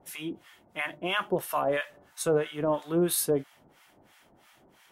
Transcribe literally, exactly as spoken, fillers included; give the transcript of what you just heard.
feet and amplify it so that you don't lose signal.